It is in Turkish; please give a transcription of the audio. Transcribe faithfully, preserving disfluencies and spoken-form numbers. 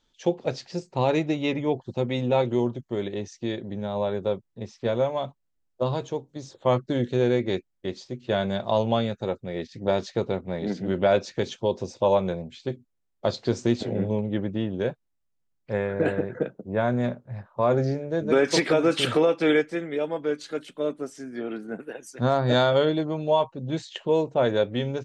Çok açıkçası tarihi de yeri yoktu. Tabii illa gördük böyle eski binalar ya da eski yerler ama daha çok biz farklı ülkelere ge- geçtik. Yani Almanya tarafına geçtik, Belçika tarafına Hı geçtik. hı, Bir Belçika çikolatası falan denemiştik. Açıkçası hiç hı hı. umduğum gibi değildi. Ee, yani haricinde de çok da bir Belçika'da şey. çikolata üretilmiyor ama Belçika çikolatası diyoruz nedense. Ha, yani öyle bir muhabbet düz çikolatayla Bİ M'de